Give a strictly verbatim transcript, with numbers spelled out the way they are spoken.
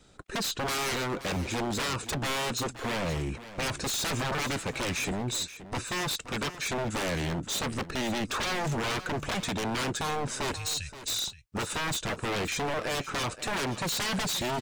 Pistonado engines after Birds of Prey. After several modifications, the first production variants of the P V twelve were completed in nineteen thirty-six. The first operational aircraft to enter service